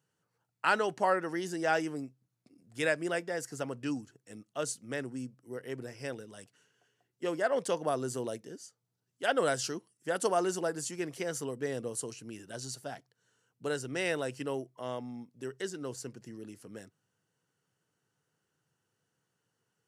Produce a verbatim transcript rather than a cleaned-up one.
I know part of the reason y'all even get at me like that is because I'm a dude. And us men, we were able to handle it. Like, yo, y'all don't talk about Lizzo like this. Y'all know that's true. If y'all talk about Lizzo like this, you're getting canceled or banned on social media. That's just a fact. But as a man, like, you know, um, there isn't no sympathy really for men.